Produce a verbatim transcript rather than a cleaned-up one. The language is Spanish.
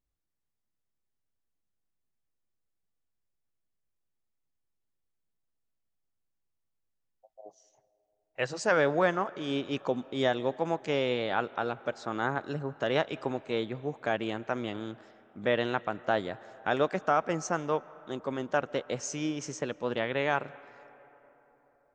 Eso se ve bueno y, y, com- y algo como que a, a las personas les gustaría y como que ellos buscarían también ver en la pantalla. Algo que estaba pensando en comentarte es si, si se le podría agregar